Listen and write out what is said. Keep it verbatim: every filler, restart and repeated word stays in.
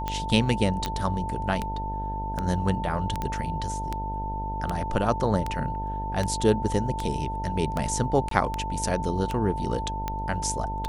She came again to tell me good night, and then went down to the train to sleep, and I put out the lantern and stood within the cave and made my simple couch beside the little rivulet and slept.